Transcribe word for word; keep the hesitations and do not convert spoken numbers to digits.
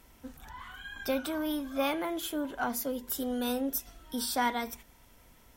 Dydw i ddim yn siŵr os wyt ti'n mynd i siarad